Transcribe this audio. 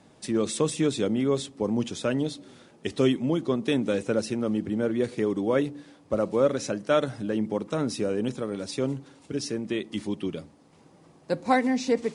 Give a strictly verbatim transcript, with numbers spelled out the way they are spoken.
sido socios y amigos por muchos años. Estoy muy contenta de estar haciendo mi primer viaje a Uruguay para poder resaltar la importancia de nuestra relación presente y futura. The partnership